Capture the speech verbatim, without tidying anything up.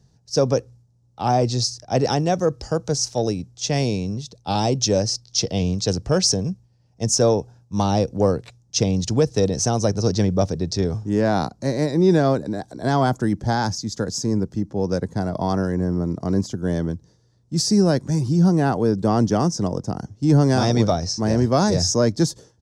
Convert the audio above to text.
So, but I just, I, I never purposefully changed. I just changed as a person. And so my work changed with it. It sounds like that's what Jimmy Buffett did too. Yeah. And, and you know, now after he passed, you start seeing the people that are kind of honoring him on, on Instagram. And you see like, man, he hung out with Don Johnson all the time. He hung out Miami with Vice. Miami yeah. Vice. Yeah. Like just